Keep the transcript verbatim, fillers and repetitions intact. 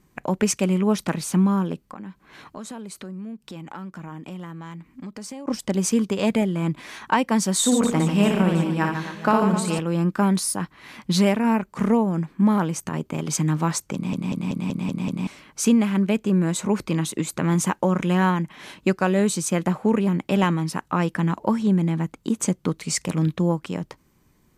Opiskeli luostarissa maallikkona, osallistui munkkien ankaraan elämään, mutta seurusteli silti edelleen aikansa suurten herrojen ja kaunosielujen kanssa Gérard Creon maallistaiteellisena vastineineen. Sinne hän veti myös ruhtinasystävänsä Orléans, joka löysi sieltä hurjan elämänsä aikana ohimenevät itsetutkiskelun tuokiot.